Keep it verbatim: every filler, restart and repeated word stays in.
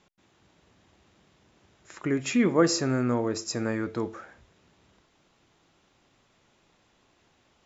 включи васины новости на ютуб